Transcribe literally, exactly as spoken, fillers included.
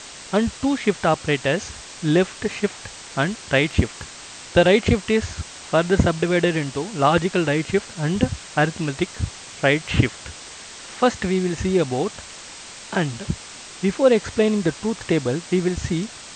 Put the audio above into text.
and two shift operators, left shift and right shift. The right shift is further subdivided into logical right shift and arithmetic right shift. First we will see about AND. Before explaining the truth table, we will see